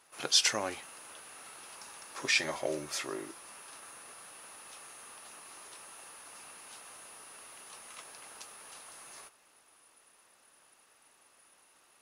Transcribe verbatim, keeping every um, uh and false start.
Let's try pushing a hole through.